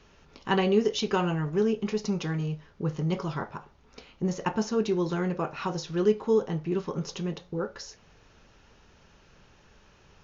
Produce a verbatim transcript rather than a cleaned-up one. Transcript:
And I knew that she'd gone on a really interesting journey with the nyckelharpa. In this episode, you will learn about how this really cool and beautiful instrument works,